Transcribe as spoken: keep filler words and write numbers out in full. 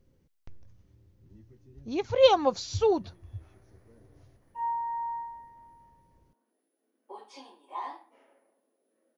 Ефремов, суд!